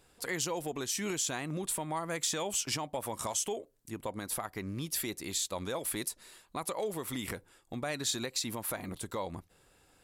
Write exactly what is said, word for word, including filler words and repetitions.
Er zoveel blessures zijn, moet Van Marwijk zelfs Jean-Paul van Gastel, die op dat moment vaker niet fit is dan wel fit, laten overvliegen om bij de selectie van Feyenoord te komen.